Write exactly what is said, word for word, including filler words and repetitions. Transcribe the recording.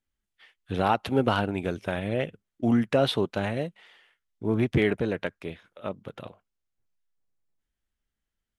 रात में बाहर निकलता है, उल्टा सोता है, वो भी पेड़ पे लटक के। अब बताओ।